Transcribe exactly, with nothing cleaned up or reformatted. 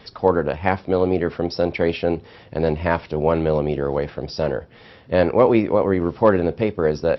It's quarter to half millimeter from centration, and then half to one millimeter away from center. And what we, what we reported in the paper is that